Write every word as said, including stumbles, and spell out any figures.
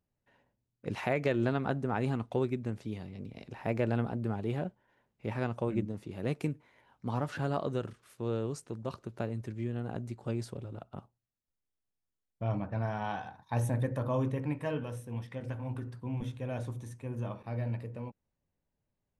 الحاجة اللي أنا مقدم عليها أنا قوي جدا فيها، يعني الحاجة اللي أنا مقدم عليها هي حاجة أنا قوي مم. جدا فيها، لكن ما أعرفش هل أقدر في وسط الضغط بتاع الانترفيو إن أنا أدي كويس ولا لأ. فاهمك. انا حاسس انك انت قوي تكنيكال، بس مشكلتك ممكن تكون مشكله سوفت سكيلز او حاجه، انك انت